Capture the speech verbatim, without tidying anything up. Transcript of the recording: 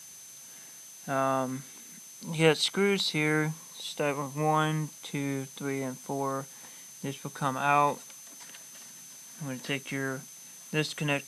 Um, you got screws here. Step one, two, three, and four. This will come out. I'm going to take your this connector